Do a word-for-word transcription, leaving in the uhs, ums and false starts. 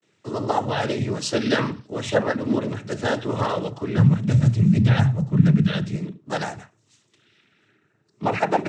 صلى الله عليه وسلم. وشر الأمور محدثاتها وكل محدثة بدعة وكل بدعة ضلالة. مرحبا